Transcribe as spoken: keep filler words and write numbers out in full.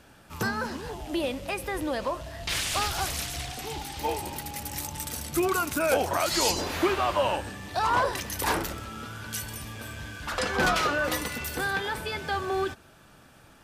Ah, bien, este es nuevo. Oh, oh. ¡Cúbranse! ¡Oh, rayos! ¡Cuidado! Oh. Oh, lo siento mucho.